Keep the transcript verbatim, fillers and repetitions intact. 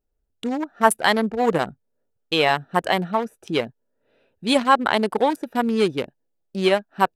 Du hast einen Bruder. Er hat ein Haustier. Wir haben eine große Familie. Ihr habt